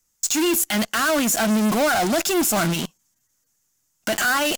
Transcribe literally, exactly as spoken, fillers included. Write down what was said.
streets and alleys of Mingora looking for me. But I